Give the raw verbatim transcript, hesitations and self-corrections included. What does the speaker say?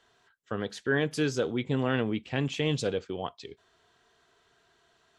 from experiences that we can learn, and we can change that if we want to.